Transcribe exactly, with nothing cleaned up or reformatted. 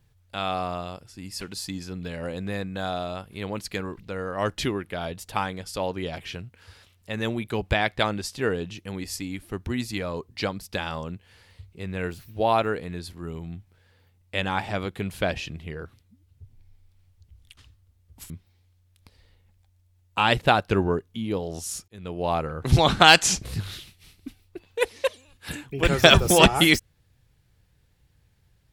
Uh, so he sort of sees them there. And then, uh, you know, once again, there are tour guides tying us to all the action. And then we go back down to steerage, and we see Fabrizio jumps down, and there's water in his room. And I have a confession here. I thought there were eels in the water. What? Because of the socks? You...